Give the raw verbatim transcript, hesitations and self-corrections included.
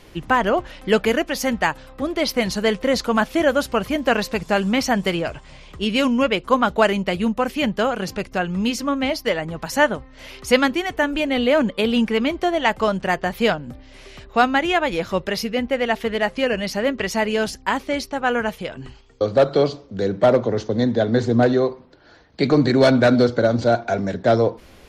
el paro, lo que representa un descenso del tres coma cero dos por ciento respecto al mes anterior y de un nueve coma cuarenta y uno por ciento respecto al mismo mes del año pasado. Se mantiene también en León el incremento de la contratación. Juan María Vallejo, presidente de la Federación Leonesa de Empresarios, hace esta valoración. Los datos del paro correspondiente al mes de mayo que continúan dando esperanza al mercado